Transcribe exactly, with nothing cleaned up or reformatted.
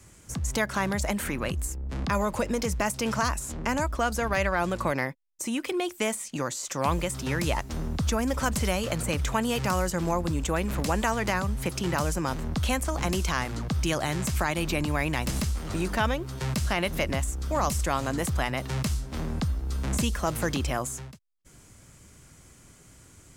stair climbers, and free weights. Our equipment is best in class, and our clubs are right around the corner, so you can make this your strongest year yet. Join the club today and save twenty-eight dollars or more when you join for one dollar down, fifteen dollars a month. Cancel anytime. Deal ends Friday, January ninth. Are you coming? Planet Fitness. We're all strong on this planet. See club for details.